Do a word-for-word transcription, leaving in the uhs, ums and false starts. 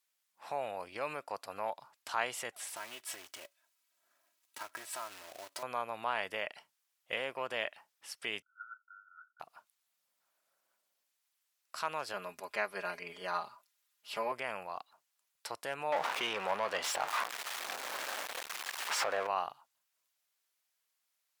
本を読むことの大切さについて、たくさんの大人の前で英語でスピーチ。彼女のボキャブラリーや表現はとてもいいものでした。それは